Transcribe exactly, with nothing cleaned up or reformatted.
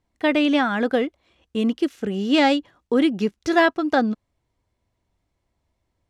കടയിലെ ആളുകൾ എനിക്ക് ഫ്രീയായി ഒരു ഗിഫ്റ്റ് റാപ്പും തന്നു!